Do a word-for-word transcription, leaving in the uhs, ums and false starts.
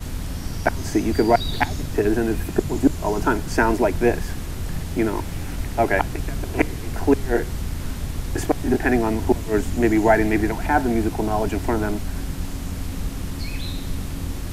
See, you could write adjectives, and it's people do it all the time. It sounds like this, you know. Okay. I think that's clear, especially depending on whoever's maybe writing. Maybe they don't have the musical knowledge in front of them.